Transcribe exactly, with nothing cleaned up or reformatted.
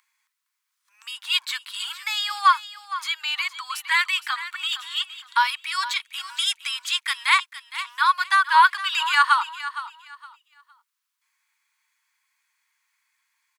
मिगी यकीन नेईं होआ जे मेरे दोस्तै दी कंपनी गी आईपीओ च इन्नी तेजी कन्नै इन्ना मता गाह्क मिली गेआ हा।